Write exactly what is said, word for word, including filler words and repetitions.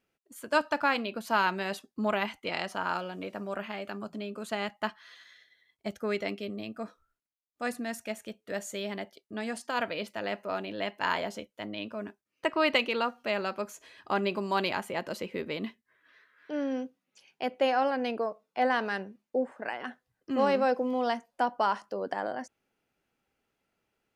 se totta kai niin kuin saa myös murehtia ja saa olla niitä murheita, mutta niin kuin se, että et kuitenkin niin kuin voisi myös keskittyä siihen, että no jos tarvii sitä lepoa, niin lepää ja sitten niin kuin, että kuitenkin loppujen lopuksi on niin kuin moni asia tosi hyvin. Mm. Ettei olla niin kuin elämän uhreja. Mm. Voi voi, kun mulle tapahtuu tällaista.